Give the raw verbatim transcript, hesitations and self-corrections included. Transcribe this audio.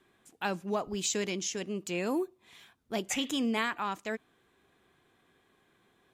of what we should and shouldn't do, like taking that off there.